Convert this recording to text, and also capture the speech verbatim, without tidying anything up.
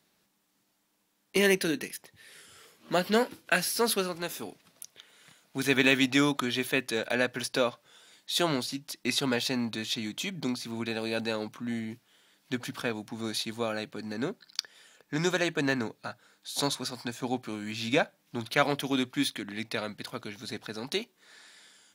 et un lecteur de texte. Maintenant, à cent soixante-neuf euros. Vous avez la vidéo que j'ai faite à l'Apple Store sur mon site et sur ma chaîne de chez YouTube. Donc si vous voulez la regarder en plus, de plus près, vous pouvez aussi voir l'iPod Nano. Le nouvel iPod Nano a cent soixante-neuf euros pour huit giga, donc quarante euros de plus que le lecteur M P trois que je vous ai présenté.